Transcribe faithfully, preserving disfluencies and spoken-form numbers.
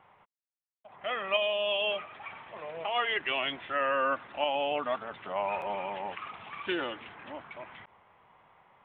Hello. Hello. How are you doing, sir? Oh, da da da. Cheers.